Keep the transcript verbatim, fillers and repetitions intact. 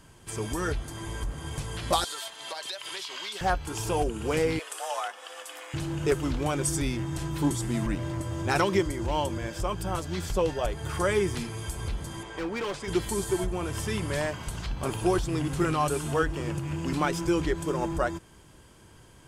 So we're, by, the, by definition, we have to sow way more if we want to see fruits be reaped. Now don't get me wrong, man, sometimes we sow like crazy and we don't see the fruits that we want to see, man. Unfortunately, we put in all this work and we might still get put on practice.